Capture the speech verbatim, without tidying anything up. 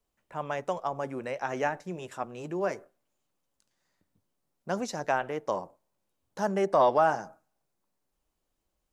ทำไมต้องเอามาอยู่ในอายะที่มีคำนี้ด้วยนักวิชาการได้ตอบท่านได้ตอบว่า